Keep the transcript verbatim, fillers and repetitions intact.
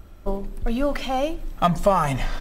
Are you okay? I'm fine.